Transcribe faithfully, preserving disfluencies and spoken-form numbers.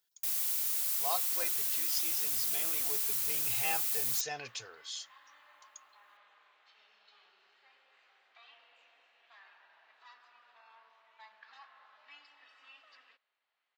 Locke played the two seasons mainly with the Binghamton Senators.